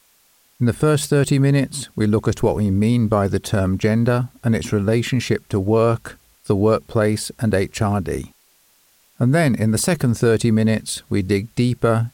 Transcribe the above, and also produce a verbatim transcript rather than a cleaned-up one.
In the first thirty minutes, we look at what we mean by the term gender and its relationship to work, the workplace, and H R D. And then in the second thirty minutes, we dig deeper